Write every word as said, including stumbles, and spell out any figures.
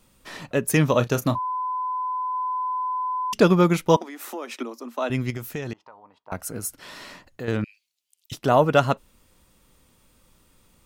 Erzählen wir euch das noch. Darüber gesprochen, wie furchtlos und vor allen Dingen wie gefährlich der Honigdachs ist. Ähm, ich glaube, da habt